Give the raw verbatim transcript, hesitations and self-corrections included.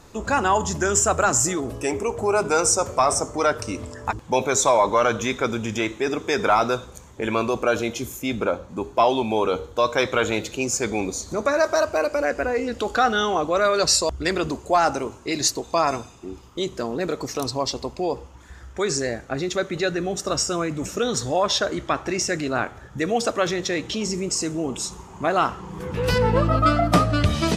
do canal de Dança Brasil. Quem procura dança passa por aqui. Bom pessoal, agora a dica do D J Pedro Pedrada. Ele mandou pra gente Fibra, do Paulo Moura. Toca aí pra gente, quinze segundos. Não, pera, pera, pera, pera, pera aí, tocar não. Agora olha só, lembra do quadro Eles Toparam? Hum. Então, lembra que o Franz Rocha topou? Pois é, a gente vai pedir a demonstração aí do Franz Rocha e Patrícia Aguilar. Demonstra pra gente aí, quinze, vinte segundos. Vai lá.